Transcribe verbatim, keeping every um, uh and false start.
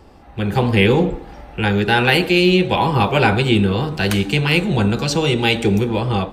Mình không hiểu là người ta lấy cái vỏ hộp đó làm cái gì nữa. Tại vì cái máy của mình nó có số email trùng với vỏ hộp.